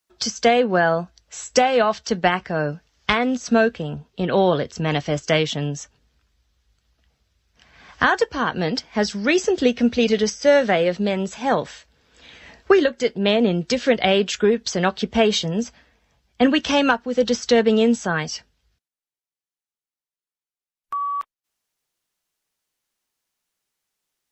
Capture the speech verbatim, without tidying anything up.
To stay well, stay off tobacco and smoking in all its manifestations. Our department has recently completed a survey of men's health. We looked at men in different age groups and occupations, and we came up with a disturbing insight.